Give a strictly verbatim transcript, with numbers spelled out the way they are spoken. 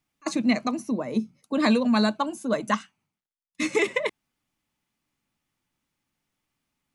ชุดเนี่ยต้องสวยกูถ่ายรูปออกมาแล้วต้องสวยจ้ะ